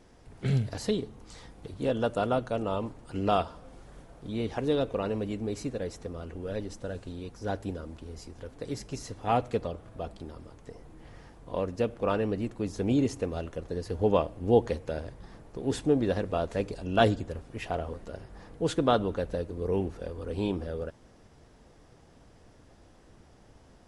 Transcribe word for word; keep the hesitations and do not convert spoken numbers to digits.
ऐसा ही है। देखिए अल्लाह ताला का नाम अल्लाह, ये हर जगह कुरान मजीद में इसी तरह इस्तेमाल हुआ है जिस तरह की ये एक ज़ाती नाम की हैसियत रखता है। इसकी सिफ़ात के तौर पर बाकी नाम आते हैं, और जब कुरान मजीद कोई ज़मीर इस्तेमाल करता है जैसे हुवा वो कहता है तो उसमें भी ज़ाहिर बात है कि अल्लाह ही की तरफ इशारा होता है। उसके बाद वो कहता है कि वो रऊफ़ है, वो रहीम है, वो